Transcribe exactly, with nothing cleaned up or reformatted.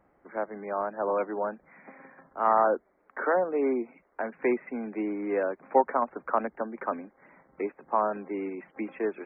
for having me on. Hello, everyone. Uh, currently, I'm facing the uh, four counts of conduct unbecoming based upon the speeches or